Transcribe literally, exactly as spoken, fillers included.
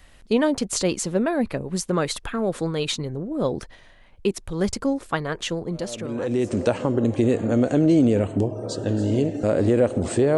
The United States of America was the most powerful nation in the world. Its political, financial, industrial...